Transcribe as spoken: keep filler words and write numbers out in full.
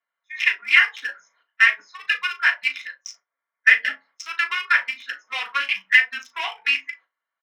reactions and suitable conditions. At suitable conditions, normal and strong basic